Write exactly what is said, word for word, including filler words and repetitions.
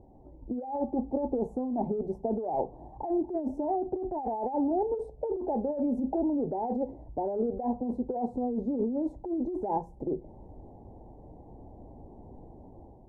e autoproteção na rede estadual. A intenção é preparar alunos, educadores e comunidade para lidar com situações de risco e desastre.